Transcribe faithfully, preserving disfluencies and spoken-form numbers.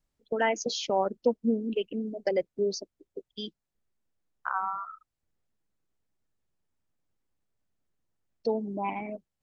थोड़ा ऐसे श्योर तो हूँ, लेकिन मैं गलत भी हो सकती हूँ क्योंकि आ, तो मैं